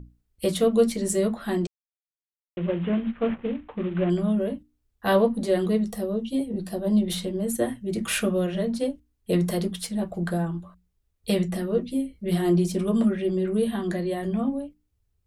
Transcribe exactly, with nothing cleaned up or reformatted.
ekyogokiriza yo kuhandikibwa John Fosse ku rugano rwe abo kugira ngo ebitabo bye bikaba nibishemeza biri kushoborera gye ebitari kukira kugamba. Ebitabo bye bihandikirwa mu rurimi rw'ihanga rya Norway